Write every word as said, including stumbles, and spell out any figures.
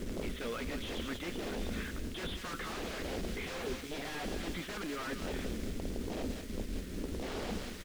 So, like, it's just ridiculous. Just for context, Hill, he had fifty-seven yards.